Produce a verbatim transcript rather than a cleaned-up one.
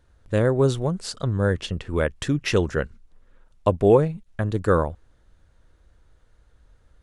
There was once a merchant who had two children, a boy and a girl.